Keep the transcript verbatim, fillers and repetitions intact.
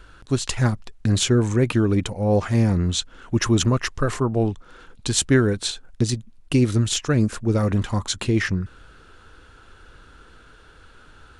was tapped and served regularly to all hands, which was much preferable to spirits, as it gave them strength without intoxication.